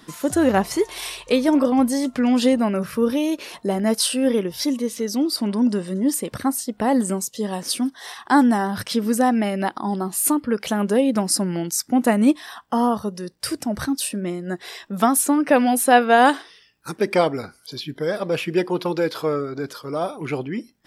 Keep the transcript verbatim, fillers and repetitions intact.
Photographie. Ayant grandi plongé dans nos forêts, la nature et le fil des saisons sont donc devenus ses principales inspirations. Un art qui vous amène en un simple clin d'œil dans son monde spontané, hors de toute empreinte humaine. Vincent, comment ça va ? Impeccable, c'est super. Bah, je suis bien content d'être, d'être là aujourd'hui.